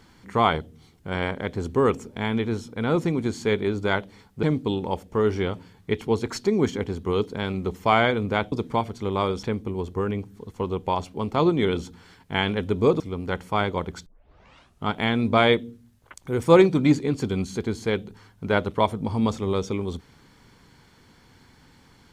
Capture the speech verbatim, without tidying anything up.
tribe uh, at his birth. And it is another thing which is said is that the temple of Persia, it was extinguished at his birth, and the fire in that the Prophet ﷺ's temple was burning for, for the past one thousand years, and at the birth of Islam, that fire got extinguished. Uh, and by referring to these incidents, it is said that the Prophet Muhammad ﷺ was